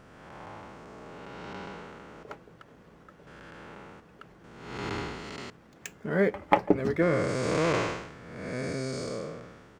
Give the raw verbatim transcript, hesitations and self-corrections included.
All right, there we go.